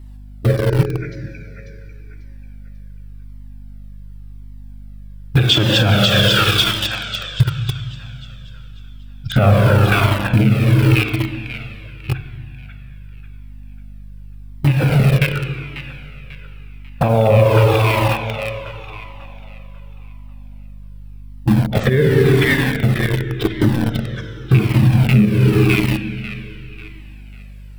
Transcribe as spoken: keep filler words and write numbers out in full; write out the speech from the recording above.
अच्छा अच्छा अच्छा अच्छा अच्छा